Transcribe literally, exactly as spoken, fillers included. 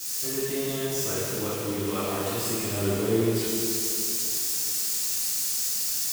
dance, like what we do artistic in other ways.